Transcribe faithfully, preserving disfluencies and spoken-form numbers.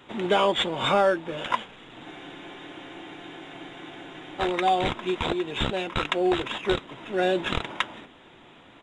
come down so hard to pull it out. You can either snap the bolt or strip the threads.